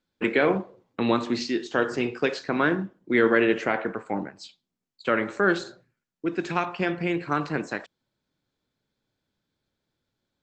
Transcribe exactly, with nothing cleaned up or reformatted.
to go. And once we see, start seeing clicks come in, we are ready to track your performance. Starting first with the top campaign content section.